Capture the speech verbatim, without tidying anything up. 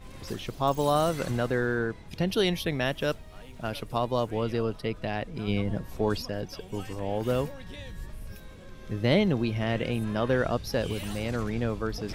So Shapovalov, another potentially interesting matchup. Uh, Shapovalov was able to take that in four sets overall, though. Then we had another upset with Mannarino versus